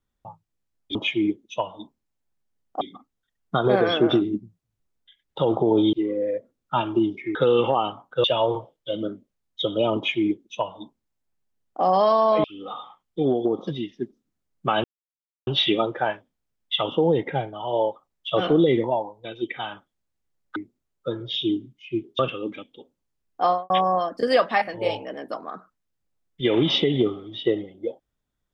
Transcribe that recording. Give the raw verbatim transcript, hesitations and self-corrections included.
啊，去有创意。那那本书其实透过一些案例去刻画、教人们怎么样去有创意。哦，是啦，我我自己是蛮很喜欢看小说，我也看，然后小说类的话，我应该是看分析去看小说比较多。哦，就是有拍成电影的那种吗？有一些有，有一些没有。